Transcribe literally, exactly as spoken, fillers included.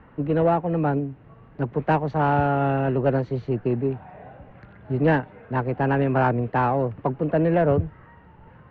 Yung ginawa ko naman, nagpunta ako sa lugar ng C C T V. Yun nga, nakita namin maraming tao. Pagpunta nila ron,